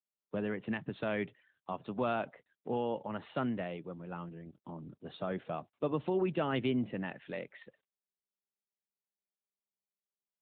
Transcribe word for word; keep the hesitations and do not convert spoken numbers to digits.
whether it's an episode after work or on a Sunday when we're lounging on the sofa. But before we dive into Netflix,